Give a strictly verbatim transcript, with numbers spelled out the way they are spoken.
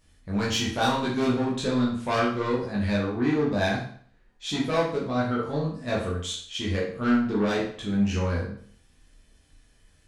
And when she found a good hotel in Fargo and had a real bath, she felt that by her own efforts she had earned the right to enjoy it.